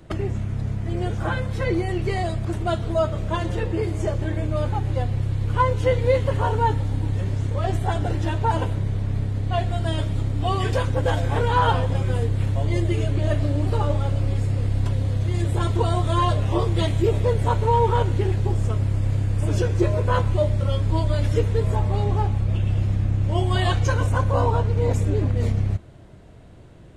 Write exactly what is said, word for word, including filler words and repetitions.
Biz qancha yilga xizmat qildik, qancha pensiya to'lanayotgan, qancha yerda qarab, voy Sadir Japarov, qaynona o'joqda qarab, endiga berdi urdi olganingiz. Men sotib olgan, qo'nga chekdan sotib olgan kerak bo'lsa. O'sha deputat bo'lib turgan, qo'nga chekdan sotib olgan. O'ng oyoqchaga sotib olgan emasmen men.